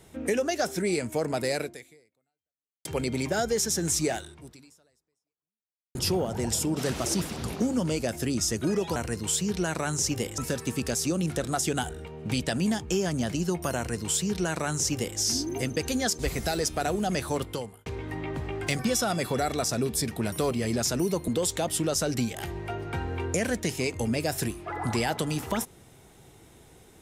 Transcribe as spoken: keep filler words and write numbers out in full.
El omega tres en forma de R T G disponibilidad es esencial. Utiliza la especie anchoa del sur del Pacífico. Un omega tres seguro para reducir la rancidez. Certificación internacional. Vitamina E añadido para reducir la rancidez. En pequeñas vegetales para una mejor toma. Empieza a mejorar la salud circulatoria y la salud con dos cápsulas al día. R T G Omega tres de Atomy Fast.